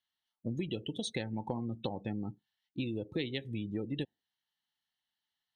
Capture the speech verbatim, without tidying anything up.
Un video a tutto schermo con Totem, il player video di The